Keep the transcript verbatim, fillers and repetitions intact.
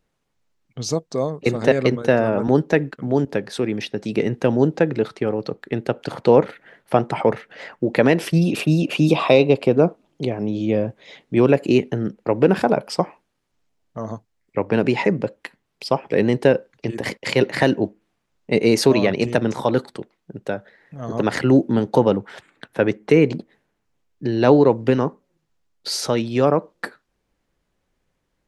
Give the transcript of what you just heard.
بالظبط اه، انت فهي لما انت لما منتج منتج سوري مش نتيجة، انت منتج لاختياراتك، انت بتختار، فانت حر. وكمان في في في حاجة كده يعني، آه، بيقولك ايه، ان ربنا خلقك صح، اه ربنا بيحبك صح، لان انت انت اكيد. خل- خلقه، إيه إيه سوري اه يعني انت من اكيد. خالقته، انت انت اه مخلوق من قبله. فبالتالي لو ربنا صيرك